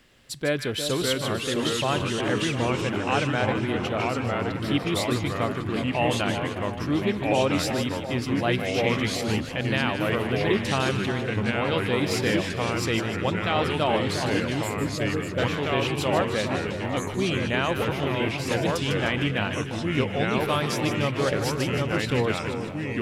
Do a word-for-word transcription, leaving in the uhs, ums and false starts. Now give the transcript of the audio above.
These beds are so smart they respond to your every moan and automatically adjust to keep you sleeping comfortably all night. Proven quality sleep is life-changing sleep. And now, for a limited time during the Memorial Day sale, save one thousand dollars on the new Fruit Special Edition Smart Bed, a queen now for only seventeen ninety-nine. You'll only find Sleep Number at Sleep Number stores.